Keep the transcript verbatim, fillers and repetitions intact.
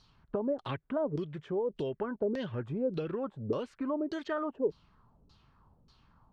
તમે આટલા વૃદ્ધ છો તો પણ તમે હજી દરરોજ દસ કિલોમીટર ચાલો છો?